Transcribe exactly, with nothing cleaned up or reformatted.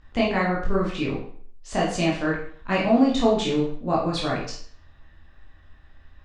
think I reproved you," said Sandford. "I only told you what was right."